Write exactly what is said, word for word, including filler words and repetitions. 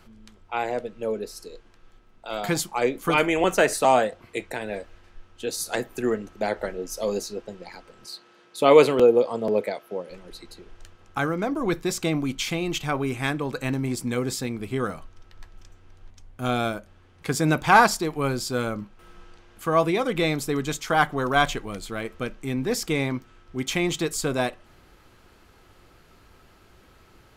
I haven't noticed it. Because uh, I, I mean, once I saw it, it kind of just I threw it into the background as, oh, this is a thing that happens. So I wasn't really on the lookout for it in R C two. I remember with this game we changed how we handled enemies noticing the hero. Because uh, in the past it was um, for all the other games they would just track where Ratchet was, right? But in this game we changed it so that